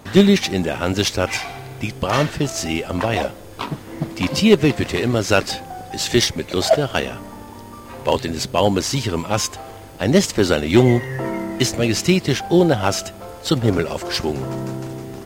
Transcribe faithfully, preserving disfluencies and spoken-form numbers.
Idyllisch in der Hansestadt liegt Bramfeldsee am Weiher. Die Tierwelt wird hier immer satt, es fischt mit Lust der Reiher. Baut in des Baumes sicherem Ast ein Nest für seine Jungen, ist majestätisch ohne Hast zum Himmel aufgeschwungen.